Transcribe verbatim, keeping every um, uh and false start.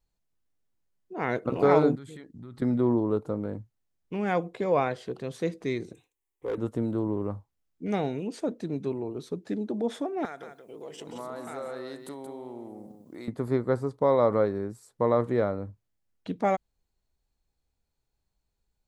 Ah, A não é torcida algo, do, chi- do time do Lula também. não é algo que eu acho, eu tenho certeza. Tu é do time do Lula. Não, não sou time do Lula, eu sou time do Bolsonaro. Eu gosto do Mas Bolsonaro. aí tu. E tu fica com essas palavras aí, essas palavreadas. Que palavra?